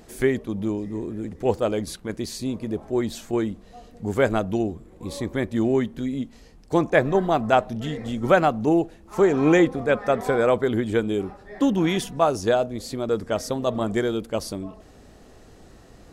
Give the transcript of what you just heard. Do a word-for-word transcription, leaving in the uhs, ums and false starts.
Feito do, do, de Porto Alegre em cinquenta e cinco, e depois foi governador em cinquenta e oito, e quando terminou o mandato de, de governador, foi eleito deputado federal pelo Rio de Janeiro. Tudo isso baseado em cima da educação, da bandeira da educação.